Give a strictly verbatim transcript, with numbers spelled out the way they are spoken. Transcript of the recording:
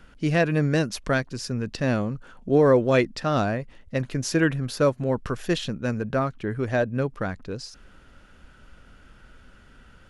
He had an immense practice in the town, wore a white tie, and considered himself more proficient than the doctor, who had no practice.